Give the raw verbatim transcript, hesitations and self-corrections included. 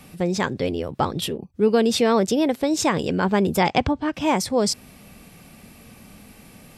分享对你有帮助。如果你喜欢我今天的分享，也麻烦你在 Apple Podcast 或是